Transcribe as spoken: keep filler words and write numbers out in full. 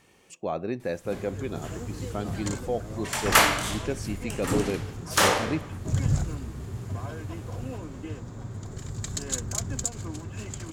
Squadre in testa al campionato. Qui si fa anche il focus di classifica dove si rip-